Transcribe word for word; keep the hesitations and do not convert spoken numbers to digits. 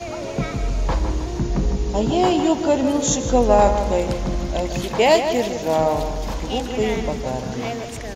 А я ее кормил шоколадкой, а себя терзал, глупой и богатой.